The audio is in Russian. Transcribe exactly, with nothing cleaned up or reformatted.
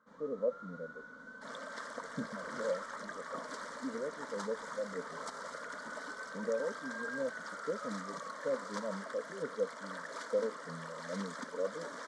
что рыбалка не работает. И вряд ли колбасик работает. Ну давайте вернемся к этому, как бы нам не хотелось, как и в коротком моменте работать.